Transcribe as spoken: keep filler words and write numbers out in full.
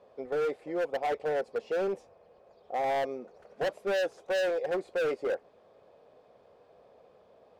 in very few of the high clearance machines. Um, what's the spray, house sprays here?